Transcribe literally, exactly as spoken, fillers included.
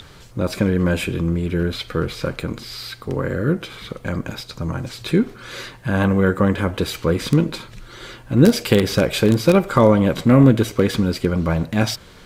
That's going to be measured in meters per second squared, so ms to the minus two. And we're going to have displacement. In this case, actually, instead of calling it, normally displacement is given by an s.